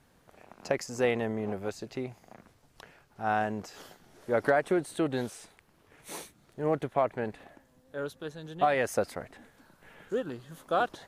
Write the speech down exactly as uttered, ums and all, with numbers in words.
Texas A and M University, and you are graduate students in what department? Aerospace engineering. Oh yes, that's right. Really? You forgot?